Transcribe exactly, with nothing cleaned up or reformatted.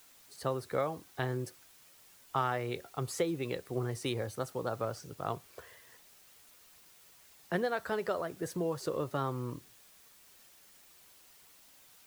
to tell this girl, and I, I'm saving it for when I see her, so that's what that verse is about. And then I kind of got like this more sort of, um,